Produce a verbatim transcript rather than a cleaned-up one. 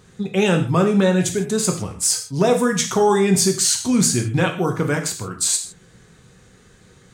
And money management disciplines. Leverage Corient's exclusive network of experts